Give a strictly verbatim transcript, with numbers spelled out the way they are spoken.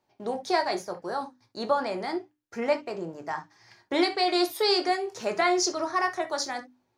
노키아가 있었고요. 이번에는 블랙베리입니다. 블랙베리의 수익은 계단식으로 하락할 것이라는